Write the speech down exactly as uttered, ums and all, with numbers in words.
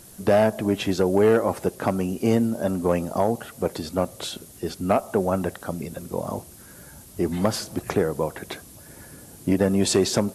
that which is aware of the coming in and going out, but is not is not the one that come in and go out. You must be clear about it. You then you say some